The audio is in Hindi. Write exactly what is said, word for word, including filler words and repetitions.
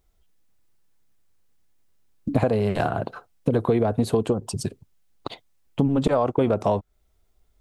अरे यार, चलो कोई बात नहीं, सोचो अच्छे से। तुम मुझे और कोई बताओ।